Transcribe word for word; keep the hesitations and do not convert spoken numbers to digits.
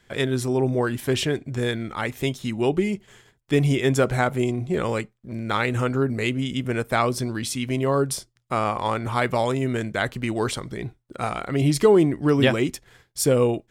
and is a little more efficient than I think he will be, then he ends up having, you know, like nine hundred, maybe even a thousand receiving yards uh, on high volume, and that could be worth something. Uh, I mean, he's going really yeah. late, so